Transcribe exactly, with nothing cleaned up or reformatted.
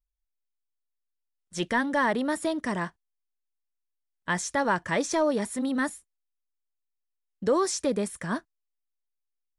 時間がありませんから。明日は会社を休みます。どうしてですか？